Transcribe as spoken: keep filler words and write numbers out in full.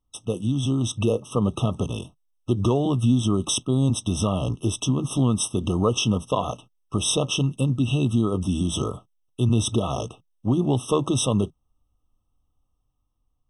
that users get from a company. The goal of user experience design is to influence the direction of thought, perception, and behavior of the user. In this guide, we will focus on the